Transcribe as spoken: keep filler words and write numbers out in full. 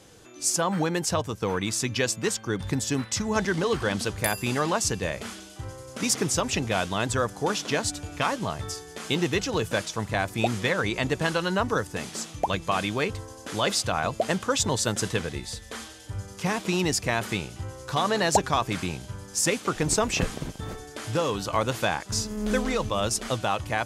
Some women's health authorities suggest this group consume two hundred milligrams of caffeine or less a day. These consumption guidelines are, of course, just guidelines. Individual effects from caffeine vary and depend on a number of things, like body weight, lifestyle, and personal sensitivities. Caffeine is caffeine, common as a coffee bean, safe for consumption. Those are the facts. The real buzz about caffeine.